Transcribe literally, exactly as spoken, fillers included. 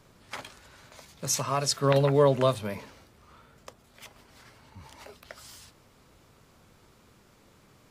That's the hottest girl in the world loves me.